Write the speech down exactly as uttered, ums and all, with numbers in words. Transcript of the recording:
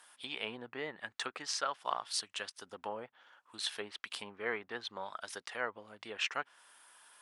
"He ain't a bit, and took hisself off," suggested the boy, whose face became very dismal as the terrible idea struck him.